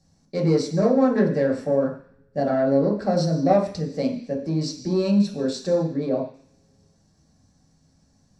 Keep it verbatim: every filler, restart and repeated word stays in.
It is no wonder, therefore, that our little cousin loved to think that these beings were still real.